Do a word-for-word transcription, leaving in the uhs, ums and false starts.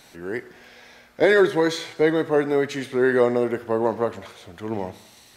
Great. Anyways, boys, beg my pardon, the way cheese, but there you go, another Dick Pokemon production. So until tomorrow.